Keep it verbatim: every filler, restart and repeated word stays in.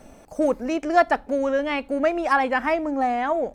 ขูดรีดเลือดจากกูหรือไงกูไม่มีอะไรจะให้มึงแล้ว